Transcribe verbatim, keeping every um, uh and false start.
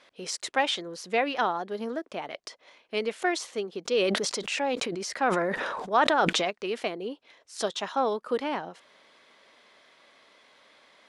His expression was very odd when he looked at it, and the first thing he did was to try to discover what object, if any, such a hole could have.